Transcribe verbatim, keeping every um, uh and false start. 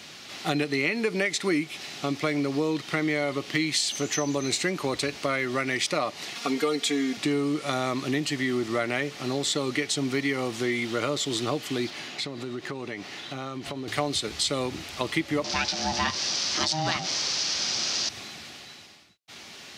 And at the end of next week, I'm playing the world premiere of a piece for trombone and string quartet by René Starr. I'm going to do um, an interview with René and also get some video of the rehearsals and hopefully some of the recording um, from the concert. So I'll keep you up.